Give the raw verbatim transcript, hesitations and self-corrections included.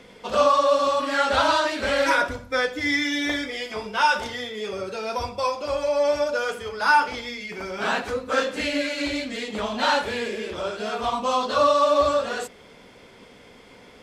Bordeaux vient d'arriver, un tout petit mignon navire devant Bordeaux, de sur la rive. Un tout petit mignon navire devant Bordeaux.